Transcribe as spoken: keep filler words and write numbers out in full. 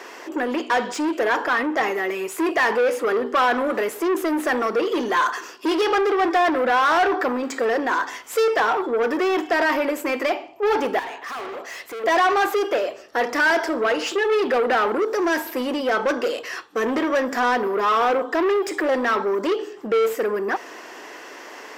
ನಲ್ಲಿ ಅಜ್ಜಿ ತರ ಕಾಣ್ತಾ ಇದ್ದಾಳೆ. ಸೀತಾಗೆ ಸ್ವಲ್ಪನೂ ಡ್ರೆಸ್ಸಿಂಗ್ ಸೆನ್ಸ್ ಅನ್ನೋದೇ ಇಲ್ಲ. ಹೀಗೆ ಬಂದಿರುವಂತಹ ನೂರಾರು ಕಮೆಂಟ್ ಗಳನ್ನ ಸೀತಾ ಓದದೇ ಇರ್ತಾರ ಹೇಳಿ ಸ್ನೇಹಿತರೆ? ಓದಿದ್ದಾರೆ. ಹೌದು, ಸೀತಾರಾಮ ಸೀತೆ ಅರ್ಥಾತ್ ವೈಷ್ಣವಿ ಗೌಡ ಅವರು ತಮ್ಮ ಸೀರೆಯ ಬಗ್ಗೆ ಬಂದಿರುವಂತಹ ನೂರಾರು ಕಮೆಂಟ್ ಗಳನ್ನ ಓದಿ ಬೇಸರವನ್ನ